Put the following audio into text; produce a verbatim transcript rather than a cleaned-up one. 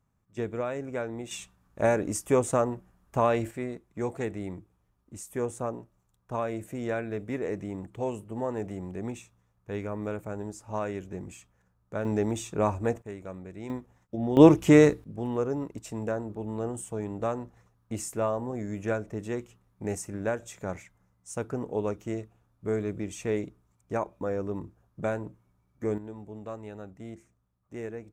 Cebrail gelmiş, eğer istiyorsan Taif'i yok edeyim, istiyorsan Taif'i yerle bir edeyim, toz duman edeyim demiş. Peygamber Efendimiz hayır demiş. Ben demiş rahmet peygamberiyim. Umulur ki bunların içinden, bunların soyundan İslam'ı yüceltecek nesiller çıkar. Sakın ola ki böyle bir şey yapmayalım. Ben gönlüm bundan yana değil diyerek